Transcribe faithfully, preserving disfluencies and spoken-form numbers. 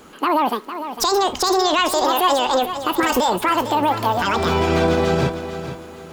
That was everything. That was everything. Changing your, changing your driver's seat and your, and your, and your, that's my big. Private to the roof there. I like that.